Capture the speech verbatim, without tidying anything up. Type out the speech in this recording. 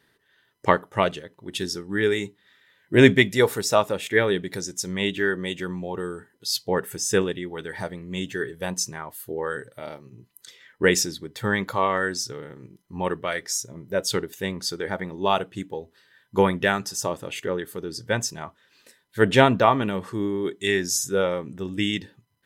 Park project, which is a really, really big deal for South Australia because it's a major, major motor sport facility where they're having major events now for um, races with touring cars, um, motorbikes, um, that sort of thing. So they're having a lot of people going down to South Australia for those events now. For John Domino, who is the, the lead